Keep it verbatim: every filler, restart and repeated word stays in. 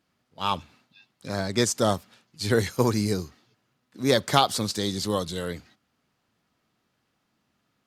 Wow. Uh, good stuff. Jerry, over to you. We have cops on stage as well, Jerry.